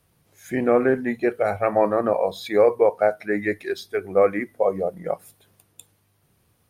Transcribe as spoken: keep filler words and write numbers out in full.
فینال لیگ قهرمانان آسیا با قتل یک استقلالی پایان یافت.